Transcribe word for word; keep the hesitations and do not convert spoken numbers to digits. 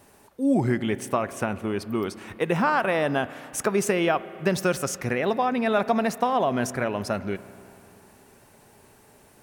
Ohyggligt starkt Saint Louis Blues. Är det här en, ska vi säga, den största skrällvarningen, eller kan man ens tala om en skräll om Saint Louis?